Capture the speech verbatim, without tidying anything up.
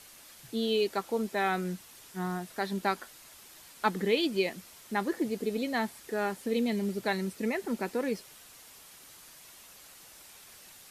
и каком-то, скажем так, апгрейде на выходе привели нас к современным музыкальным инструментам, которые